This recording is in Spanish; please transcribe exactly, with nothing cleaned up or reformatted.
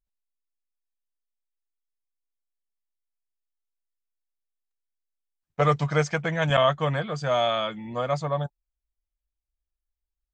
Pero ¿tú crees que te engañaba con él? O sea, no era solamente...